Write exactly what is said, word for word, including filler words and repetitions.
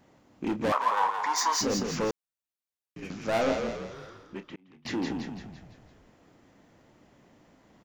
We bought more pieces and further developed between the two.